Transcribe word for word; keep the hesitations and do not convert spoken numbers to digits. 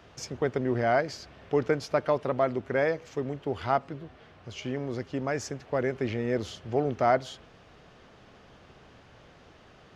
cinquenta mil reais. Importante destacar o trabalho do CREA, que foi muito rápido. Nós tínhamos aqui mais de cento e quarenta engenheiros voluntários